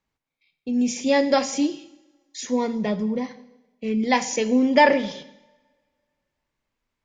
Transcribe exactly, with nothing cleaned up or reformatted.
iniciando así su andadura en la Segunda Regi.